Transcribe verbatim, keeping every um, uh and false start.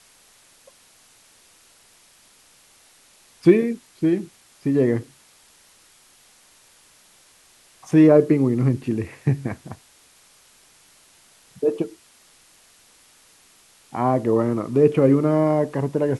Sí, sí, sí llega. Sí, hay pingüinos en Chile. De hecho, ah, qué bueno. De hecho, hay una carretera que